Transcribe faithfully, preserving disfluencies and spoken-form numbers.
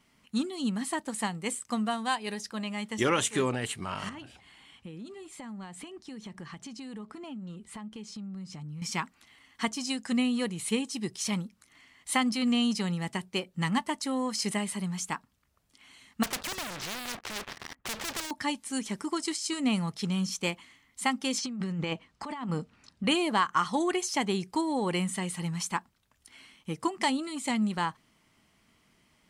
乾正人さんです。こんばんは。よろしくお願いいたします。よろしくお願いします。はい、乾さんはせんきゅうひゃくはちじゅうろくねんに産経新聞社入社、はちじゅうきゅうねんより政治部記者に、さんじゅうねん以上にわたって永田町を取材されました。また去年じゅうがつ、鉄道開通ひゃくごじゅっしゅうねんを記念して産経新聞でコラム令和アホー列車で行こうを連載されました。え今回乾さんには